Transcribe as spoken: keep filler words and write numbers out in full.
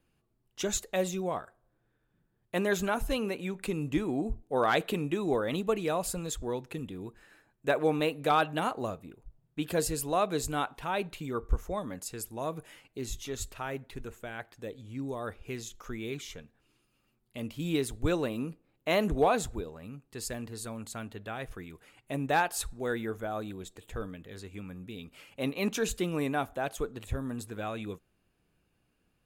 just as you are. And there's nothing that you can do, or I can do, or anybody else in this world can do that will make God not love you, because his love is not tied to your performance. His love is just tied to the fact that you are his creation. And he is willing and was willing to send his own son to die for you. And that's where your value is determined as a human being. And interestingly enough, that's what determines the value of